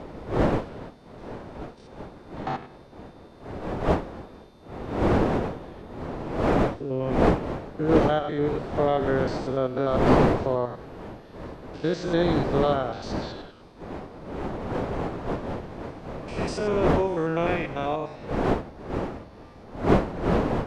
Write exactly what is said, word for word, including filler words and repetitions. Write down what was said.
So, real happy with the progress that I've done so far. This thing's last. It's uh, overnight now.